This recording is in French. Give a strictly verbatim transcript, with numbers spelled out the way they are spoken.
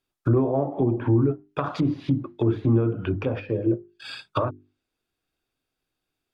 Laurent O'Toole participe au synode de Cashel.